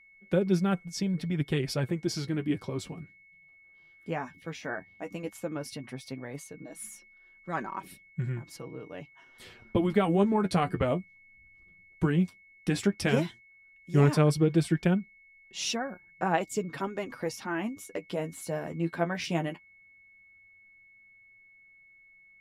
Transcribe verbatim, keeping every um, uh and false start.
that does not seem to be the case. I think this is going to be a close one. Yeah, for sure. I think it's the most interesting race in this runoff. Mm-hmm. Absolutely. But we've got one more to talk about. Bree, District ten. Yeah. You yeah. want to tell us about District ten? Sure. Uh, it's incumbent Chris Hines against uh, newcomer Shannon